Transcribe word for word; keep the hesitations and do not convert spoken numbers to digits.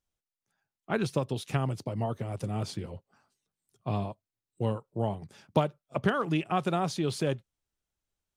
I just thought those comments by Mark Attanasio uh, were wrong. But apparently Attanasio said,